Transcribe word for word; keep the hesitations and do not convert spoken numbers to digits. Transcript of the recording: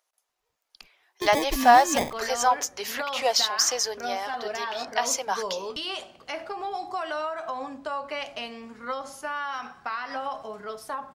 La néphase présente des fluctuations saisonnières de débit assez marquées. Es como un color o un toque en rosa palo o rosa